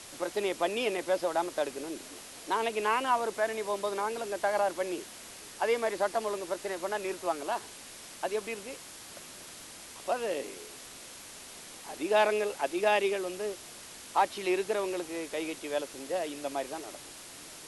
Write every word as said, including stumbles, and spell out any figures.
பிரச்சனையை பண்ணி என்னை பேச விடாமல் தடுக்கணும்னு. நாளைக்கு நானும் அவர் பேரணி போகும்போது நாங்களும் இங்கே தகராறு பண்ணி அதே மாதிரி சட்டம் ஒழுங்கு பிரச்சனை பண்ணால் நிறுத்துவாங்களா? அது எப்படி இருக்குது? அப்போ அது அதிகாரங்கள் அதிகாரிகள் வந்து ஆட்சியில் இருக்கிறவங்களுக்கு கைகட்டி வேலை செஞ்சால் இந்த மாதிரி தான் நடக்கும்.